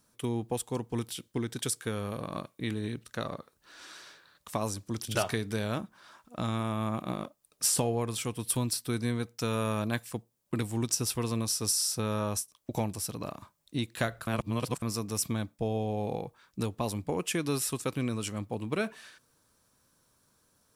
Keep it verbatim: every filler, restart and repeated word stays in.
по-скоро полит, политическа или така квази политическа да. идея. А, Solar, защото от Слънцето е един вид а, някаква революция, свързана с а, околната среда. И как за да сме по... да опазваме повече и да съответно и не да живеем по-добре.